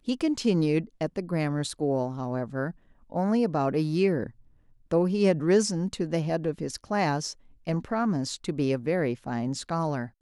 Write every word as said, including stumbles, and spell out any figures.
He continued at the grammar school, however, only about a year, though he had risen to the head of his class and promised to be a very fine scholar.